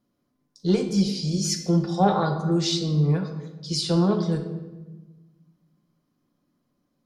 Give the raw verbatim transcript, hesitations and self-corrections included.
L'édifice comprend un clocher-mur qui surmonte le